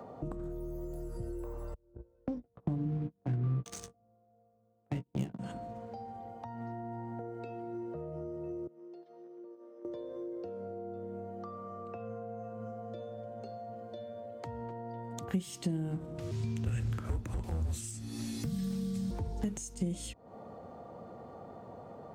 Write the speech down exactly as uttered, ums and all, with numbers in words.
Richte deinen Körper aus. Setz dich